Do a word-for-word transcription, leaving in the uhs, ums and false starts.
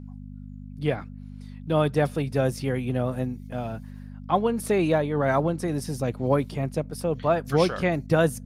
Yeah. No, it definitely does here, you know, and uh I wouldn't say, yeah, you're right. I wouldn't say this is like Roy Kent's episode, but For Roy sure. Kent does